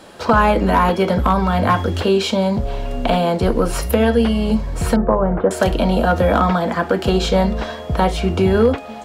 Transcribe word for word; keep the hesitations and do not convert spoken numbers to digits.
applied and that I did an online application, and it was fairly simple and just like any other online application that you do.